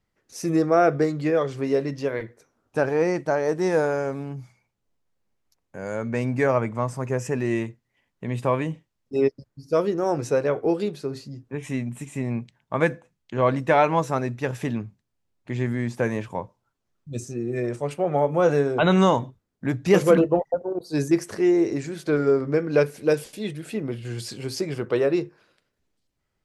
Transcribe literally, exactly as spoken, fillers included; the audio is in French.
Cinéma, banger, je vais y aller direct. T'as regardé, t'as regardé euh, euh, Banger avec Vincent Cassel et, et mister V? Et mister V, non, mais ça a l'air horrible, ça aussi. Tu sais que c'est tu sais que c'est une... En fait, genre littéralement, c'est un des pires films que j'ai vu cette année, je crois. Mais c'est franchement, moi, moi, Ah le- non, non, non. Le quand pire je vois film. les bandes annonces, les extraits et juste euh, même la, la fiche du film, je, je sais je sais que je vais pas y aller.